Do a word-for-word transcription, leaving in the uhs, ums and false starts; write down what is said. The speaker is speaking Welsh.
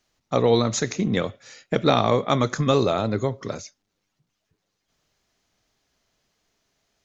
ar ôl amser cinio, heblaw am y cymylau yn y gogledd.